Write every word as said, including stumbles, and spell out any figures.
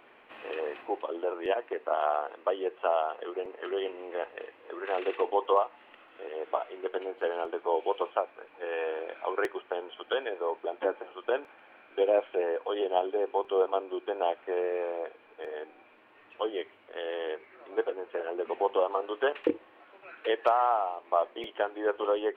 e, KUP alderdiak eta baietza euren, euren, euren aldeko botoa e, ba, independentziaren aldeko bototzat e, aurre ikusten zuten edo planteatzen zuten, beraz e, hoien alde boto eman dutenak e, e, hoiek e, independentziaren aldeko botoa eman dute, eta ba, bi kandidatura horiek